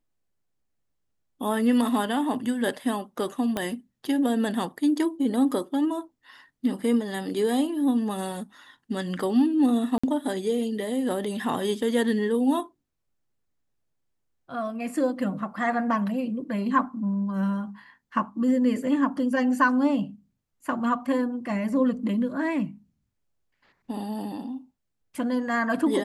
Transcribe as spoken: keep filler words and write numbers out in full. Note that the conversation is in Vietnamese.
Ờ, nhưng mà hồi đó học du lịch thì học cực không bạn? Chứ bên mình học kiến trúc thì nó cực lắm á. Nhiều khi mình làm dự án không mà mình cũng ờ, không có thời gian để gọi điện thoại gì cho gia đình luôn á. Ờ, ngày xưa kiểu học hai văn bằng ấy, lúc đấy học ờ, học business ấy, học kinh doanh xong ấy, xong mới học thêm cái du lịch đấy nữa ấy, Ờ, cho nên là nói chung vậy cũng